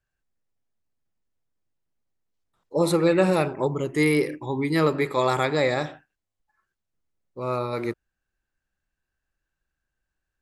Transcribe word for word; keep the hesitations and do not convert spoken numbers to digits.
Oh, sepedahan. Oh, berarti hobinya lebih ke olahraga ya? Wah, gitu.